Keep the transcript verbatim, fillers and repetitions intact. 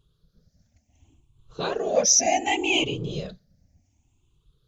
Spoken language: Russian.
Хорошее намерение.